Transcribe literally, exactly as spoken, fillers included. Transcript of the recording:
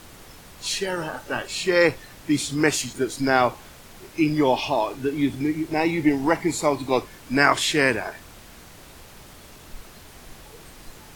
Share out of that. Share this message that's now in your heart, that you've now you've been reconciled to God. Now share that.